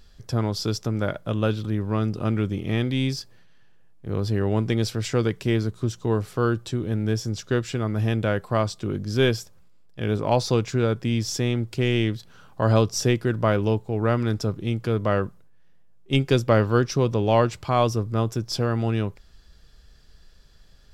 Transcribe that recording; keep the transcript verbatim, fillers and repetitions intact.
tunnel system that allegedly runs under the Andes. It goes here, one thing is for sure, the caves of Cusco referred to in this inscription on the Hendaye cross do exist. And it is also true that these same caves are held sacred by local remnants of Inca by Incas by virtue of the large piles of melted ceremonial